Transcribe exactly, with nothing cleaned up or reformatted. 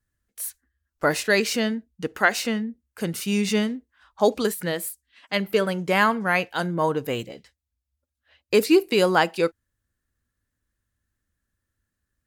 Frustration, depression, confusion, hopelessness, and feeling downright unmotivated. If you feel like you're